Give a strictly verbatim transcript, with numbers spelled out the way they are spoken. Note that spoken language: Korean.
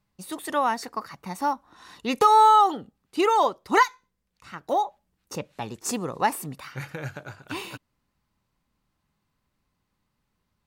쑥스러워하실 것 같아서 일동 뒤로 돌아! 하고 재빨리 집으로 왔습니다.